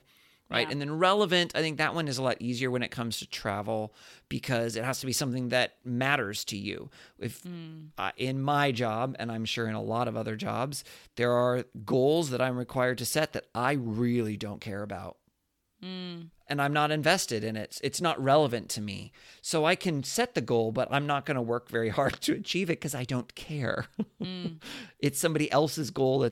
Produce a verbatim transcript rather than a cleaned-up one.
right? Yeah. And then relevant, I think that one is a lot easier when it comes to travel because it has to be something that matters to you. If mm. uh, in my job, and I'm sure in a lot of other jobs, there are goals that I'm required to set that I really don't care about. Mm. And I'm not invested in it. It's not relevant to me. So I can set the goal, but I'm not going to work very hard to achieve it because I don't care. Mm. It's somebody else's goal that